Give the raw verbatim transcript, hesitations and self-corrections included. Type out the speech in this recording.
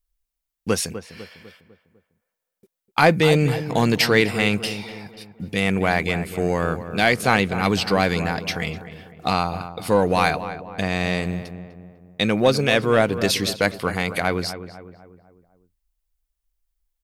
Listen, listen, listen, listen, listen, listen. I've been, I've been on the Trade Hank bandwagon for, no, it's not even, I was driving that train uh, for a while. And and it wasn't ever out of disrespect for Hank. I was